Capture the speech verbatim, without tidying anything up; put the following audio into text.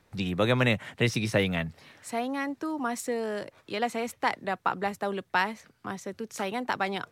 Jadi bagaimana dari segi saingan? Saingan tu masa, yalah saya start dah empat belas tahun lepas. Masa tu saingan tak banyak.